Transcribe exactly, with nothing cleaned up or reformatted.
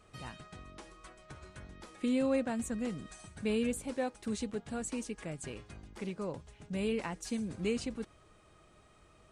브이오에이 방송은 매일 새벽 두 시부터 세 시까지 그리고 매일 아침 네 시부터